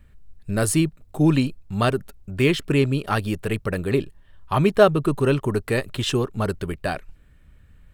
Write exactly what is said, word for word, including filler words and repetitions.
நஸீப், கூலி, மர்த், தேஷ் பிரேமி ஆகிய திரைப்படங்களில் அமிதாப்புக்கு குரல் கொடுக்க கிஷோர் மறுத்துவிட்டார்.